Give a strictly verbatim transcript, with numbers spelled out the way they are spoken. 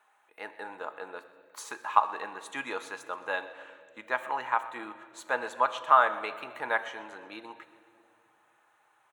in, in the in the in the studio system, then you definitely have to spend as much time making connections and meeting people